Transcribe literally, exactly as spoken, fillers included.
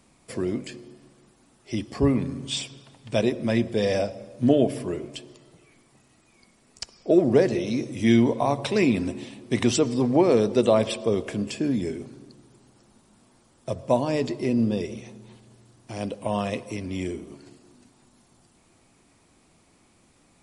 fruit, he prunes, that it may bear more fruit. Already you are clean because of the word that I've spoken to you. Abide in me, and I in you.